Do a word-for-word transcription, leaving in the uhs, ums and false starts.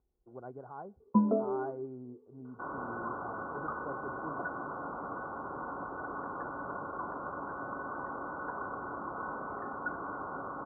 when I get high, I need to, uh, like